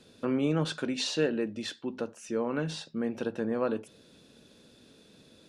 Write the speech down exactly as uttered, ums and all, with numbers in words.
Armino scrisse le "Disputationes" mentre teneva lezioni.